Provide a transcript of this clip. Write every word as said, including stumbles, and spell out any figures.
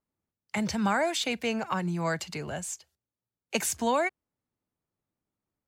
and tomorrow shaping on your to-do list. Explore